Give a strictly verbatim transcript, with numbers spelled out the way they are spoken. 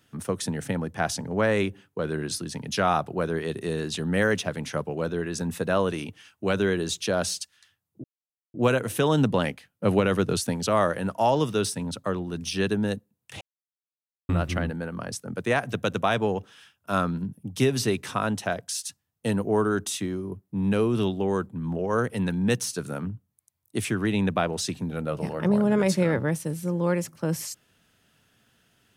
folks in your family passing away, whether it is losing a job, whether it is your marriage having trouble, whether it is infidelity, whether it is just whatever, fill in the blank of whatever those things are. And all of those things are legitimate pain. I'm not mm-hmm. trying to minimize them. But the, but the Bible um, gives a context in order to know the Lord more in the midst of them, if you're reading the Bible seeking to know the yeah. Lord more. I mean, one of my favorite verses, the Lord is close